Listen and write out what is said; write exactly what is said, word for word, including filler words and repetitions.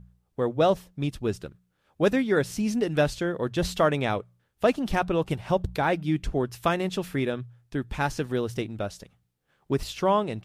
where wealth meets wisdom. Whether you're a seasoned investor or just starting out, Viking Capital can help guide you towards financial freedom through passive real estate investing. With strong and